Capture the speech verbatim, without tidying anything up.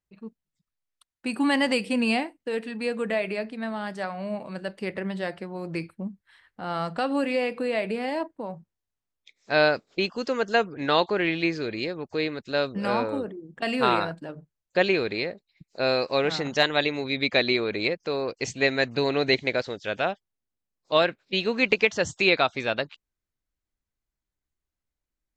पीकू पीकू मैंने देखी नहीं है, तो it will be a good idea कि मैं वहां जाऊं, मतलब थिएटर में जाके वो देखूं। अ, कब हो रही है, कोई आइडिया है आपको? अ, पीकू तो मतलब नौ को रिलीज हो रही है वो, कोई मतलब नौ को हो रही है, कल ही आ, हो रही है हाँ, मतलब? कल ही हो रही है। अ, और वो हाँ। शिनचान वाली मूवी भी कल ही हो रही है, तो इसलिए मैं दोनों देखने का सोच रहा था। और पीकू की टिकट सस्ती है काफी ज्यादा।